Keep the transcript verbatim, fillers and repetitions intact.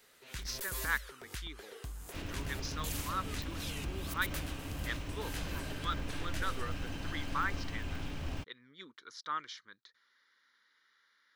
He stepped back from the keyhole, drew himself up to his full height, and looked from one to another of the three bystanders in mute astonishment.